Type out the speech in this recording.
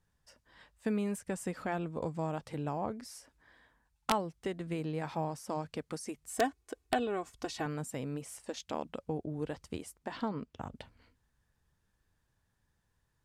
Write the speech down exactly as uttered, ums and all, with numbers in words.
förminska sig själv och vara till lags, alltid vilja ha saker på sitt sätt eller ofta känna sig missförstådd och orättvist behandlad.